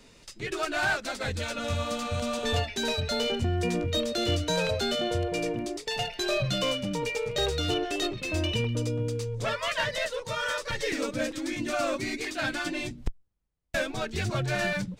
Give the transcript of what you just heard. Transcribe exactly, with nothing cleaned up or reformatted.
Gidwanda kakachalo Wamona Jesu koro kajiyo betu winjo gigitanani Motie kote